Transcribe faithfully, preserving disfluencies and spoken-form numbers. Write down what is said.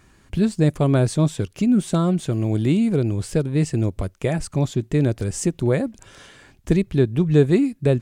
Plus d'informations sur qui nous sommes, sur nos livres, nos services et nos podcasts, consultez notre site web w w w point dalton